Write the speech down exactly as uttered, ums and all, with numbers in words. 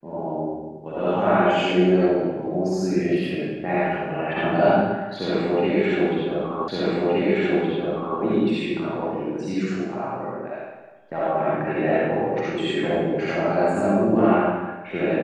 哦，我的话是因为我们公司允许带宠物来上班，所以说这个是我觉得可，所以说这个是我觉得可以去能够的一个基础吧，我认为。这样的话，你可以带着狗狗出去中午吃完饭散步啊之类